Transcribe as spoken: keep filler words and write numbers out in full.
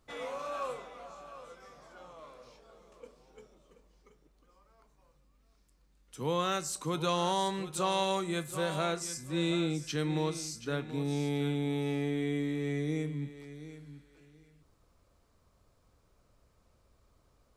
تو از کدام طایفه هستی که مستقیم